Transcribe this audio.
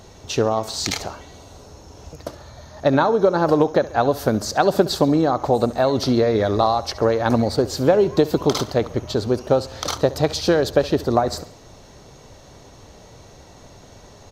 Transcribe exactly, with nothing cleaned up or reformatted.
Giraffe-Zeta. And now we're going to have a look at elephants. Elephants for me are called an L G A, a large gray animal. So it's very difficult to take pictures with because their texture, especially if the light's